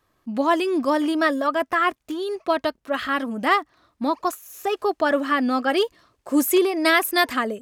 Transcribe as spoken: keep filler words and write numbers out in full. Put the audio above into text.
Bowling गल्लीमा लगातार तिन पटक प्रहार हुँदा म कसैको पर्वाह नगरी खुसीले नाच्न थालेँ।